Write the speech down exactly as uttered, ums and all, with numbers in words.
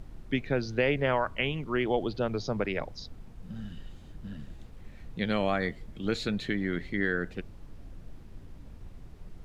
because they now are angry at what was done to somebody else. You know, I listened to you here to